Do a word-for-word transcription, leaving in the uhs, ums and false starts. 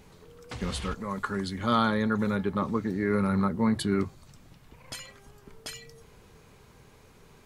Gonna start going crazy. Hi, Enderman, I did not look at you, and I'm not going to.